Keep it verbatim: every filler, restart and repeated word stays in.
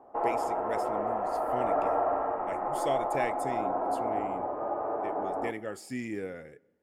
basic wrestling moves fun again. Like you saw the tag team between it was Danny Garcia